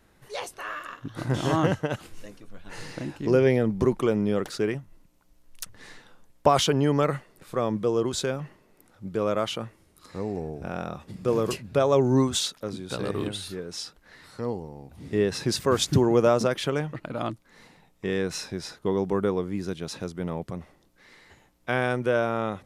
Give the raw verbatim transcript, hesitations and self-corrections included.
Fiesta! Thank you for having me. Thank you. Living in Brooklyn, New York City. Pasha Numer from Belarusia, Belarussia. Hello. Uh, Belar Belarus, as you Belarus. say. Yes. Hello. Yes, his first tour with us, actually. Right on. Yes, his Gogol Bordello visa just has been open. And uh,